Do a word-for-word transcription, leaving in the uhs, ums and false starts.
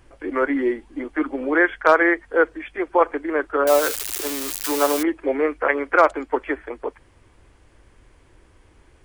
primăriei din Târgu Mureș, care știm foarte bine că într-un anumit moment a intrat în proces împotriva